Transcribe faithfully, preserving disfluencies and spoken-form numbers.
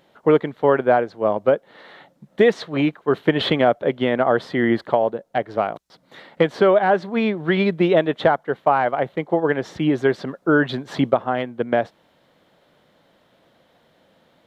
we're looking forward to that as well. But this week, we're finishing up, again, our series called Exiles. And so as we read the end of chapter five, I think what we're going to see is there's some urgency behind the message.